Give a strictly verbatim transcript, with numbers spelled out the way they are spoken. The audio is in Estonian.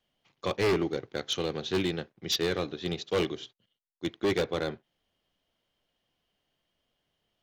Ka e-luger peaks olema selline, mis ei eralda sinist valgust, kuid kõige parem